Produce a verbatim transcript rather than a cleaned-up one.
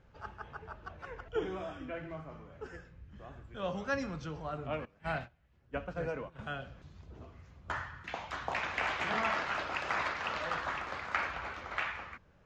これはいただきます後で。他にも情報あるんで。はい。やった甲斐があるわ。はい。